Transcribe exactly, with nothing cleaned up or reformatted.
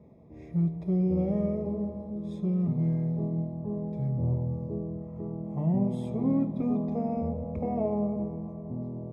Je te laisserai des mots en dessous de ta porte.